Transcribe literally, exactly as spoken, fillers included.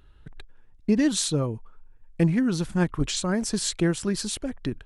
It is so, and here is a fact which science has scarcely suspected.